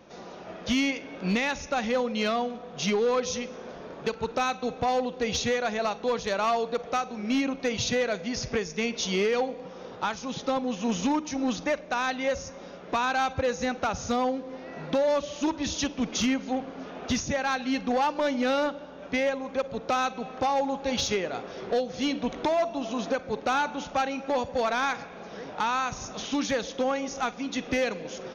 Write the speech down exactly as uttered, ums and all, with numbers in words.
que nesta reunião de hoje, deputado Paulo Teixeira, relator geral, deputado Miro Teixeira, vice-presidente, e eu ajustamos os últimos detalhes para a apresentação do substitutivo que será lido amanhã pelo deputado Paulo Teixeira, ouvindo todos os deputados para incorporar as sugestões a fim de termos